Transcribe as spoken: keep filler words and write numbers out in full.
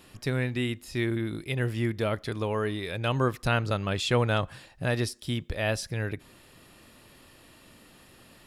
Opportunity to interview Doctor Lori a number of times on my show now, and I just keep asking her to